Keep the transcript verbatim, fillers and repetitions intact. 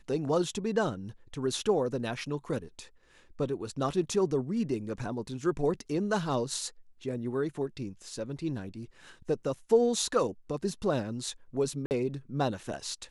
Something was to be done to restore the national credit. But it was not until the reading of Hamilton's report in the House, January fourteenth, seventeen ninety, that the full scope of his plans was made manifest.